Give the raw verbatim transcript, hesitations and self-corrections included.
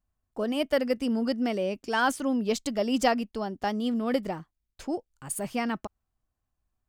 ಕೊನೆ ತರಗತಿ ಮುಗಿದ್ಮೇಲೆ ಕ್ಲಾಸ್‌ರೂಮ್ ಎಷ್ಟ್ ಗಲೀಜಾಗಿತ್ತು ಅಂತ ನೀವ್ ನೋಡಿದ್ರಾ? ಥು, ಅಸಹ್ಯನಪ!